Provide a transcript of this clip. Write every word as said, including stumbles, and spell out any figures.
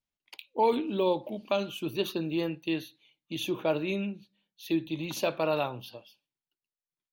Hoy lo ocupan sus descendientes y su jardín se utiliza para danzas.